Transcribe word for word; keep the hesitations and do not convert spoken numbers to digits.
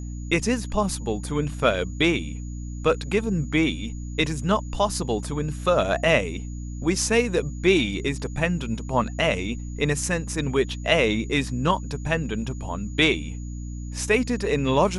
It is possible to infer B, but given B, it is not possible to infer A. We say that B is dependent upon A in a sense in which A is not dependent upon B. Stated in logical